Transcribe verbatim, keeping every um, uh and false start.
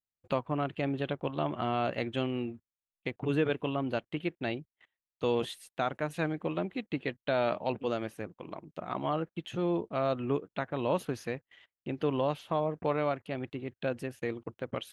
তখন আর কি আমি যেটা করলাম, আহ একজনকে খুঁজে বের করলাম যার টিকিট নাই। তো স- তার কাছে আমি করলাম কি টিকিটটা অল্প দামে সেল করলাম। তো আমার কিছু আহ, লো- টাকা লস হয়েছে, কিন্তু লস হওয়ার পরেও আর কি আমি টিকিটটা যে সেল করতে পারছি